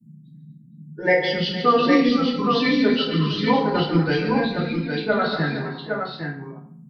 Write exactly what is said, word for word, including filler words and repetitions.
L'exostosi és el procés d'extrusió de proteïnes de la cèl·lula.